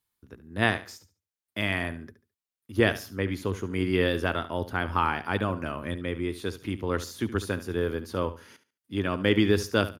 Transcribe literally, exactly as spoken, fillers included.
the next. And yes, maybe social media is at an all-time high. I don't know. And maybe it's just people are super sensitive. And so, you know, maybe this stuff